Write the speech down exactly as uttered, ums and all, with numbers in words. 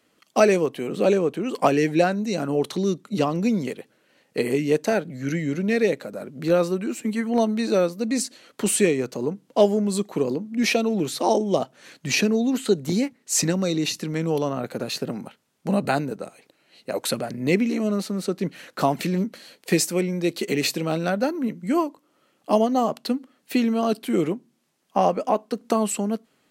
Alev atıyoruz, alev atıyoruz. Alevlendi yani, ortalığı yangın yeri. E yeter, yürü yürü nereye kadar? Biraz da diyorsun ki ulan biz biraz da biz pusuya yatalım, avımızı kuralım. Düşen olursa Allah, düşen olursa diye sinema eleştirmeni olan arkadaşlarım var. Buna ben de dahil. Ya yoksa ben ne bileyim anasını satayım. Cannes Film Festivali'ndeki eleştirmenlerden miyim? Yok. Ama ne yaptım? Filmi atıyorum. Abi attıktan sonra